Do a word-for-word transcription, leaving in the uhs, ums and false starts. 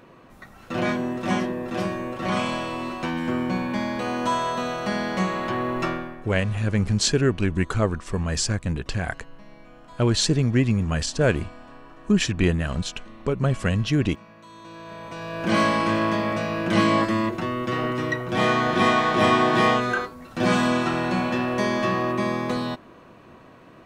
When, having considerably recovered from my second attack, I was sitting reading in my study, who should be announced but my friend Judy.